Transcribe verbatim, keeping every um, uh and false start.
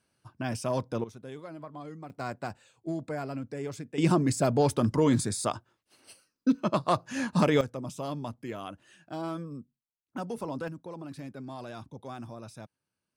näissä otteluissa. Että jokainen varmaan ymmärtää, että U P L nyt ei ole sitten ihan missään Boston Bruinsissa harjoittamassa ammattiaan. Ähm, Buffalo on tehnyt kolmanneksi eniten maaleja koko N H L:ssä ja